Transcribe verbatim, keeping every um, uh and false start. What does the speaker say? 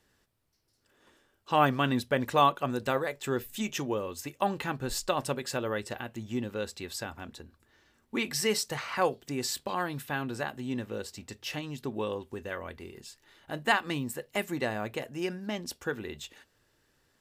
Hi, my name is Ben Clark. I'm the Director of Future Worlds, the on-campus startup accelerator at the University of Southampton. We exist to help the aspiring founders at the university to change the world with their ideas. And that means that every day I get the immense privilege